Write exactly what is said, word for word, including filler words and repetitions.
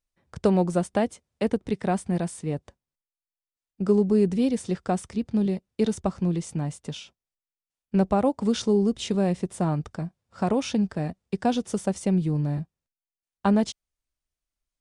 Кто мог застать этот прекрасный рассвет? Голубые двери слегка скрипнули и распахнулись настежь. На порог вышла улыбчивая официантка, хорошенькая и, кажется, совсем юная. Она